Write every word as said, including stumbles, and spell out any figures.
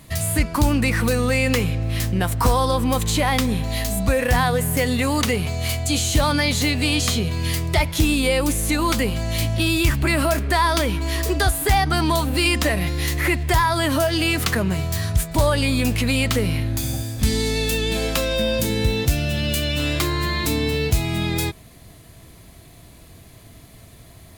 Секунди, хвилини, навколо в мовчанні збиралися люди, ті, що найживіші, такі є усюди. І їх пригортали до себе, мов вітер, хитали голівками, в полі їм квіти.